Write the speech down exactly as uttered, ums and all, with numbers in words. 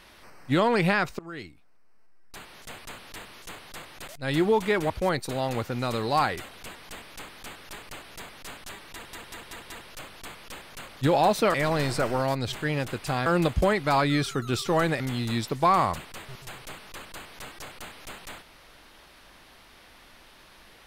You only have three. Now you will get one points along with another life. You'll also aliens that were on the screen at the time earn the point values for destroying them. You use the bomb.